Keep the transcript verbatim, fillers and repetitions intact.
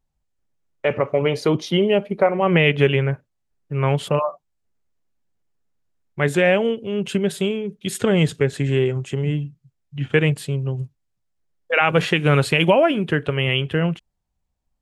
É pra convencer o time a ficar numa média ali, né? E não só. Mas é um, um time assim estranho esse P S G. É um time diferente, sim. Não esperava chegando assim. É igual a Inter também. A Inter é um time.